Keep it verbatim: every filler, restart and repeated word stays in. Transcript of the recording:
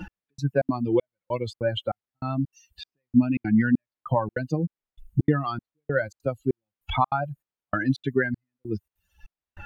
Visit them on the web at autoslash dot com to save money on your next car rental. We are on Twitter at StuffWeLovePod. Our Instagram handle is